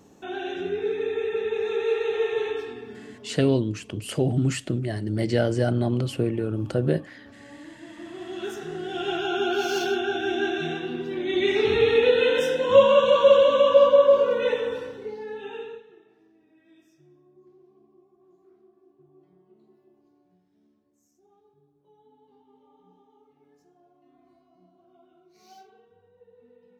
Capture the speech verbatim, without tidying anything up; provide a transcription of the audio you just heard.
Şey olmuştum, soğumuştum yani mecazi anlamda söylüyorum tabii.